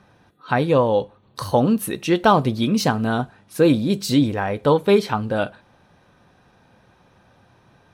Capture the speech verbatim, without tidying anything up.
还有孔子之道的影响呢，所以一直以来都非常的